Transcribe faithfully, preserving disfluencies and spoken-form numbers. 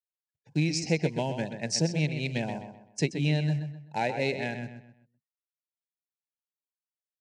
please take a moment and send me an email to Ian, I A N,